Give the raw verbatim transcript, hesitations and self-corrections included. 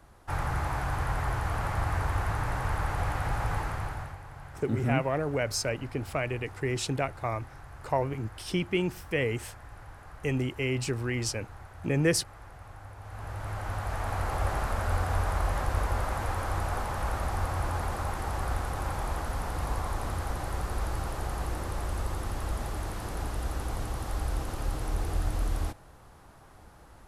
that we mm-hmm. have on our website. You can find it at creation dot com, called Keeping Faith in the Age of Reason. And in this